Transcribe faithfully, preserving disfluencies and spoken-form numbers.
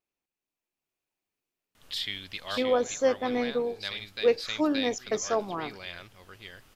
To the R one. She was second into wakefulness by someone. Over here.